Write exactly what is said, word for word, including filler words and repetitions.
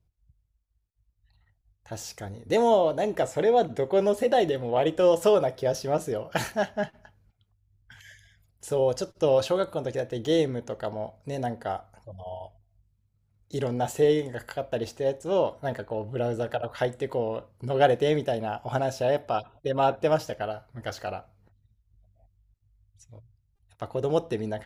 確かに。でも、なんかそれはどこの世代でも割とそうな気がしますよ。そう、ちょっと小学校の時だってゲームとかもね、なんか、この、いろんな制限がかかったりしたやつを、なんかこう、ブラウザから入ってこう、逃れてみたいなお話はやっぱ出回ってましたから、昔から。そう。やっぱ子供ってみんな